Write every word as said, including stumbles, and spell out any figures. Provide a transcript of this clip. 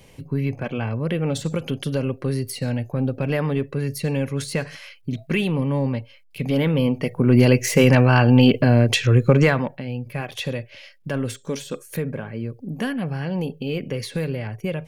di cui vi parlavo arrivano soprattutto dall'opposizione. Quando parliamo di opposizione in Russia, il primo nome che viene in mente è quello di Alexei Navalny, eh, ce lo ricordiamo, è in carcere dallo scorso febbraio. Da Navalny e dai suoi alleati era